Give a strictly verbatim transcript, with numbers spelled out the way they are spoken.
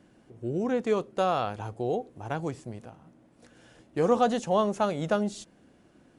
오래되었다라고 말하고 있습니다. 여러 가지 정황상 이 당시